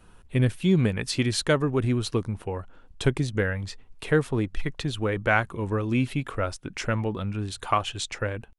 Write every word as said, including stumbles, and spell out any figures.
In a few minutes he discovered what he was looking for, took his bearings, carefully picked his way back over a leafy crust that trembled under his cautious tread.